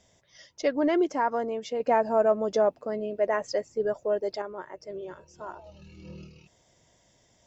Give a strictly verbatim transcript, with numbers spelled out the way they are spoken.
چگونه می‌توانیم شرکت‌ها را مجاب کنیم به دسترسی به خرد جماعت میانسال؟